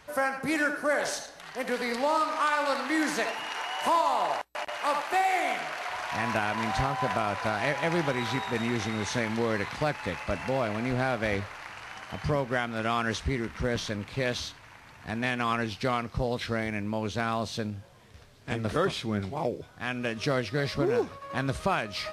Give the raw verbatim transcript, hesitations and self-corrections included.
friend Peter Criss into the Long Island Music Hall of Fame. And, uh, I mean, talk about, uh, everybody's been using the same word, eclectic, but boy, when you have a, a program that honors Peter Criss and Kiss, and then honors John Coltrane and Mose Allison, and, and the Gershwin, wow, and uh, George Gershwin, and, and the Fudge.